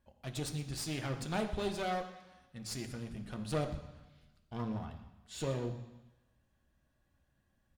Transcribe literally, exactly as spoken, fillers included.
I just need to see how tonight plays out and see if anything comes up online. So